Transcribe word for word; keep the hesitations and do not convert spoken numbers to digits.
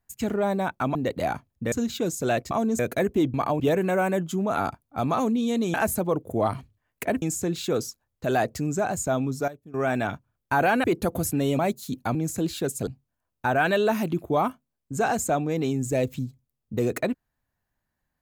hasken rana a ma'aunin da ɗaya da Celsius talatin ma'aunin daga ƙarfe biyar na ranar Juma'a. A ma'aunin yanayi na Asabar kuwa, ƙarfe Celsius talatin za a samu zafin rana. A ranar takwas na yammaki a ma'aunin Celsius talatin. A ranar Lahadi kuwa, za a samu yanayin zafi daga ƙarfe